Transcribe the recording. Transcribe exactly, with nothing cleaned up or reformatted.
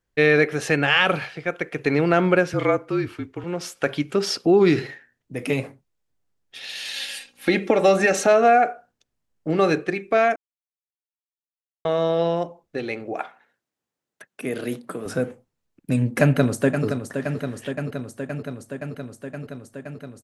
Eh, de cenar, fíjate que tenía un hambre hace rato y fui por unos taquitos. Uy, ¿De qué? fui por dos de asada, uno de tripa, uno de lengua. Qué rico, o sea, me encantan los tacos, Entonces, los tacos, los tacos, los tacos, los tacos, los tacos, los tacos, los tacos, los tacos.